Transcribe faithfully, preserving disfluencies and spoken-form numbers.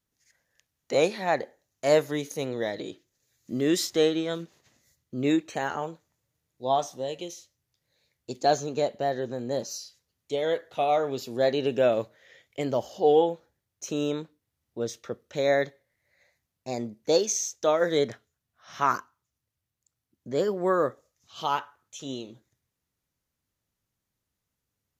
They had everything ready. New stadium, new town, Las Vegas. It doesn't get better than this. Derek Carr was ready to go, and the whole team was prepared, and they started hot. They were a hot team.